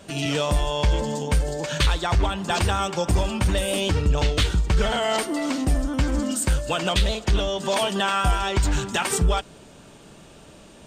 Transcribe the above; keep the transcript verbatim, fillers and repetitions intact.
Yo, I wonder now go complain, no. Girls wanna make love all night, that's what